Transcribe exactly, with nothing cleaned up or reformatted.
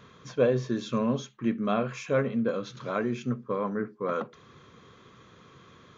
Zwei Saisons blieb Marshall in der australischen Formel Ford.